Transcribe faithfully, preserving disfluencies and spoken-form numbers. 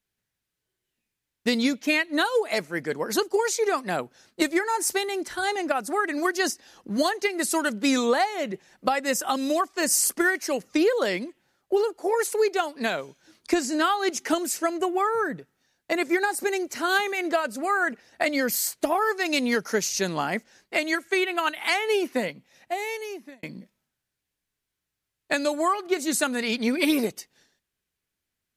then you can't know every good word. So of course you don't know. If you're not spending time in God's Word and we're just wanting to sort of be led by this amorphous spiritual feeling, well, of course we don't know, because knowledge comes from the Word. And if you're not spending time in God's Word and you're starving in your Christian life and you're feeding on anything, anything, and the world gives you something to eat and you eat it,